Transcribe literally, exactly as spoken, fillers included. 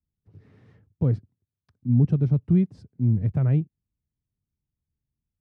Pues muchos de esos tweets están ahí.